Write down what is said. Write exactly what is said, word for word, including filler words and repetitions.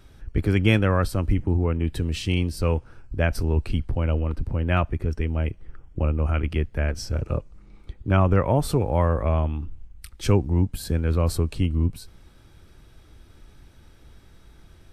because again, there are some people who are new to machines. So that's a little key point I wanted to point out, because they might want to know how to get that set up. Now, there also are um, choke groups, and there's also key groups.